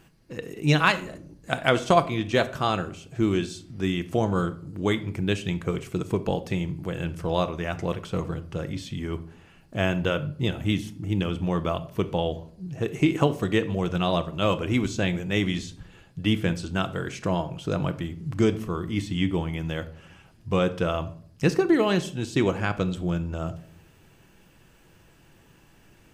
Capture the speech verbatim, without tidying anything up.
you know, I I was talking to Jeff Connors, who is the former weight and conditioning coach for the football team and for a lot of the athletics over at uh, E C U. And, uh, you know, he's he knows more about football. He, he'll forget more than I'll ever know, but he was saying that Navy's defense is not very strong, so that might be good for E C U going in there. But uh, it's going to be really interesting to see what happens when uh,